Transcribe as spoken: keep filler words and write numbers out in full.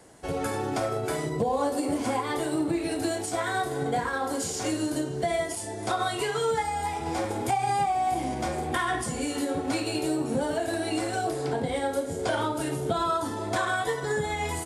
Boy, we had a real good time, and I wish you the best on your way. I didn't mean to hurt you, I never thought we'd fall.